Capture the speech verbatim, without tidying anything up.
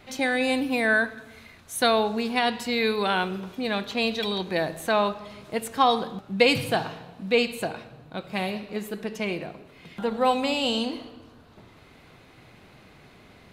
Vegetarian here, so we had to, um, you know, change it a little bit. So it's called beitza, beitza, okay, is the potato. The romaine